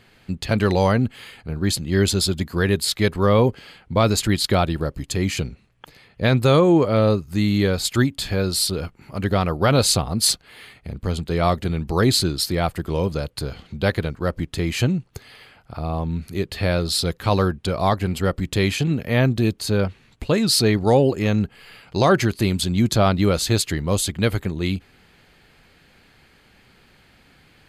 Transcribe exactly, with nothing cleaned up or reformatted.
Tenderloin, and in recent years has a degraded Skid Row by the Street Scotty reputation. And though uh, the uh, street has uh, undergone a renaissance, and present-day Ogden embraces the afterglow of that uh, decadent reputation, um, it has uh, colored uh, Ogden's reputation, and it uh, plays a role in larger themes in Utah and U S history, most significantly